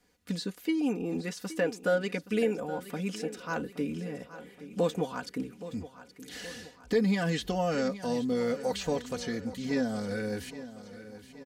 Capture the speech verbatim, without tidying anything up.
filosofien i en vis forstand stadigvæk er blind over for helt centrale dele af vores moralske liv. Hmm. Den her historie om øh, Oxford-kvartetten, de her øh,